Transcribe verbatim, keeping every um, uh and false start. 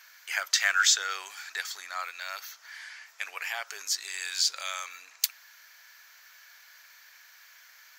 you have ten or so, definitely not enough. And what happens is um,